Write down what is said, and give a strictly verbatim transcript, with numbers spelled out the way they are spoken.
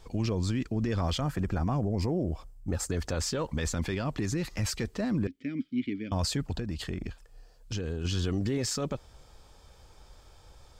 Aujourd'hui, au Dérangeant, Philippe Lamarre, bonjour. Merci de l'invitation. Bien, ça me fait grand plaisir. Est-ce que tu aimes le terme irrévérencieux pour te décrire? Je, j'aime bien ça.